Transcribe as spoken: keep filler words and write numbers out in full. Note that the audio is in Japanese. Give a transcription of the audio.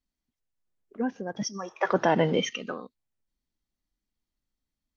ロス私も行ったことあるんですけど、